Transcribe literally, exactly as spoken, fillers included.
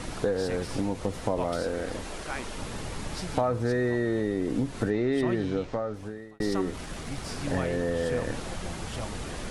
é, como eu posso falar, é, fazer empresa, fazer é,